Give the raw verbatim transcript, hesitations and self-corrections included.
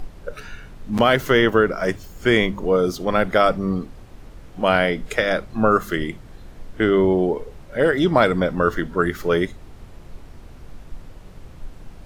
My favorite, I think, was when I'd gotten my cat Murphy, who Eric, you might have met Murphy briefly.